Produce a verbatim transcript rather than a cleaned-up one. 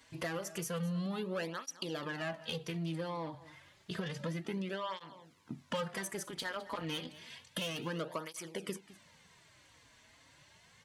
invitados que son muy buenos y la verdad he tenido, híjoles, pues he tenido podcast que he escuchado con él, que bueno, con decirte que